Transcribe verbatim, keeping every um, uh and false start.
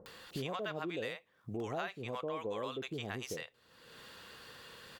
সিহঁতে ভাবিলে বুঢ়াই সিহঁতৰ গৰল দেখি হাঁহিছে।